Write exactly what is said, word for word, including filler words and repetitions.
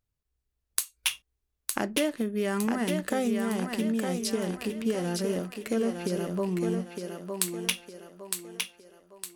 Adek i wi ang'wen ka inyaye ki mia acel ki piero aryo kelo piero abong'wen.